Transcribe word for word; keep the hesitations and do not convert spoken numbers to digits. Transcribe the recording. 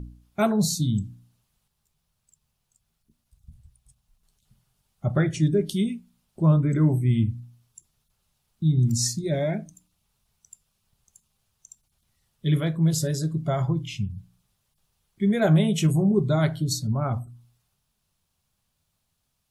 Anuncie. A partir daqui, quando ele ouvir iniciar, ele vai começar a executar a rotina. Primeiramente, eu vou mudar aqui o semáforo